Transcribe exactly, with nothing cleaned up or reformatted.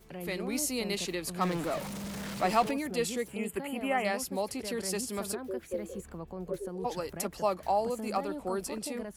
Finn, we see initiatives come and go. By helping your district use the P B I S multi-tiered system of outlet to plug all of the other cords into,